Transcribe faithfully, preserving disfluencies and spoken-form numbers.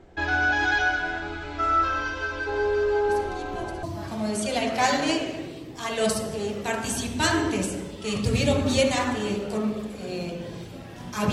Como decía el alcalde, a los eh, participantes que estuvieron bien eh, con